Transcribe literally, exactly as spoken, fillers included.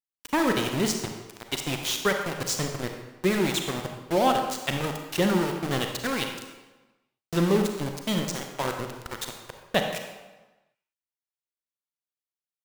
Charity in this case is the expression of a sentiment that varies from the broadest and most general humanitarianism to the most intense and ardent personal affection.